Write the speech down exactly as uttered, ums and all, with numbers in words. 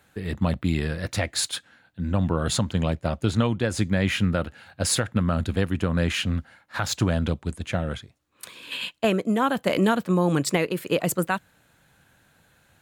It might be a, a text number or something like that. There's no designation that a certain amount of every donation has to end up with the charity. Um, not at the not at the moment. Now, if I suppose that.